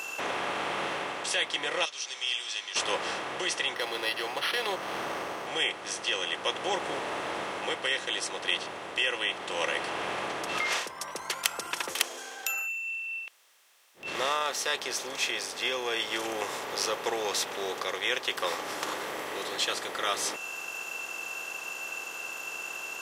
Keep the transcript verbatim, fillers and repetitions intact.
всякими радужными иллюзиями, что быстренько мы найдем машину. Мы сделали подборку, мы поехали смотреть первый Touareg. На всякий случай сделаю запрос по Car Vertical. Вот он сейчас как раз